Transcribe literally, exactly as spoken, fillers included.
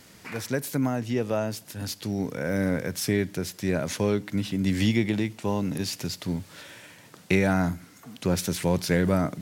Das letzte Mal hier warst, hast du äh, erzählt, dass dir Erfolg nicht in die Wiege gelegt worden ist, dass du eher, du hast das Wort selber